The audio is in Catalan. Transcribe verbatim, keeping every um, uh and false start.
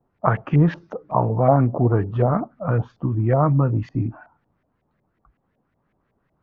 Aquest el va encoratjar a estudiar medicina.